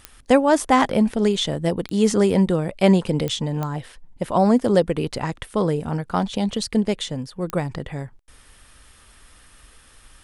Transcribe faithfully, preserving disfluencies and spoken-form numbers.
There was that in Felicia that would easily endure any condition in life, if only the liberty to act fully on her conscientious convictions were granted her.